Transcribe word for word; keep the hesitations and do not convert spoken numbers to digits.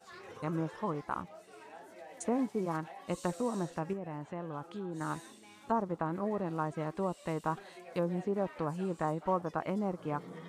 ja myös hoitaa. Sen sijaan, että Suomesta viedään sellua Kiinaan, tarvitaan uudenlaisia tuotteita, joihin sidottua hiiltä ei polteta energia-